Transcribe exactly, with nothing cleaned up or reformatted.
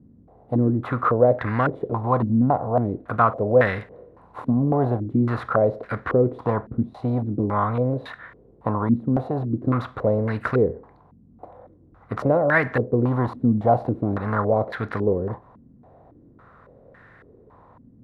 in order to correct much of what is not right about the way followers of Jesus Christ approach their perceived belongings and resources becomes plainly clear. It's not right that believers feel justified in their walks with the Lord,